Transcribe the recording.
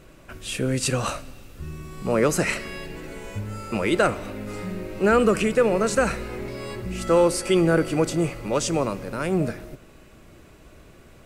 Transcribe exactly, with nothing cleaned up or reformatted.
修一郎、もうよせ。もういいだろ。何度聞いても同じだ。人を好きになる気持ちにもしもなんてないんだよ。